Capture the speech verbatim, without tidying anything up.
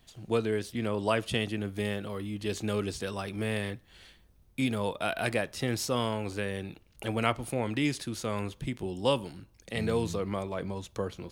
whether it's, you know, life-changing event or you just notice that, like, man, you know, I, I got ten songs and, and when I perform these two songs, people love them. And mm-hmm. those are my, like, most personal